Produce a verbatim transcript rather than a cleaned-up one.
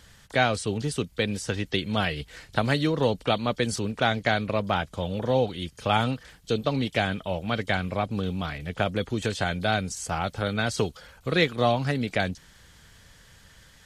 ก้าวสูงที่สุดเป็นสถิติใหม่ทำให้ยุโรปกลับมาเป็นศูนย์กลางการระบาดของโรคอีกครั้งจนต้องมีการออกมาตรการรับมือใหม่นะครับและผู้เชี่ยวชาญด้านสาธารณสุขเรียกร้องให้มีการ